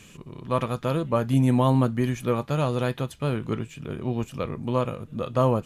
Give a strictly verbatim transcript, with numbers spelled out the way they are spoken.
катары, баягы диний маалымат берүүчүлөр катары азыр айтып атышпайбы көрүүчүлөр, угуучулар. Булар дабат